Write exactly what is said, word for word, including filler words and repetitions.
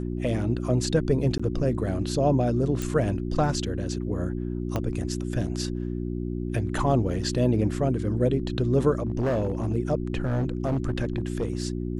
and, on stepping into the playground, saw my little friend plastered, as it were, up against the fence, and Conway standing in front of him ready to deliver a blow on the upturned, unprotected face